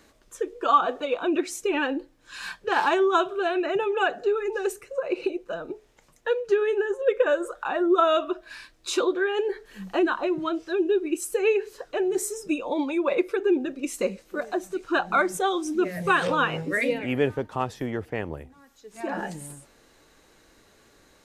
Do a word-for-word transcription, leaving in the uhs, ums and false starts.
To God, they understand that I love them and I'm not doing this because I hate them. I'm doing this because I love children and I want them to be safe, and this is the only way for them to be safe, for us to put ourselves in the yes. front lines. Even if it costs you your family. Yes.